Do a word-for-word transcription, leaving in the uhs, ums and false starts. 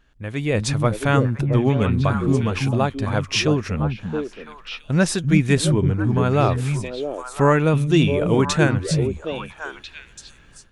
Never yet have I found the woman by whom I should like to have children, unless it be this woman whom I love, for I love thee, O Eternity.